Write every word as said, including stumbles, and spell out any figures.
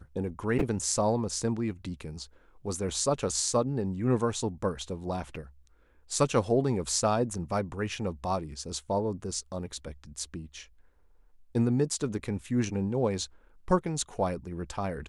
in a grave and solemn assembly of deacons, was there such a sudden and universal burst of laughter, such a holding of sides and vibration of bodies as followed this unexpected speech. In the midst of the confusion and noise, Perkins quietly retired,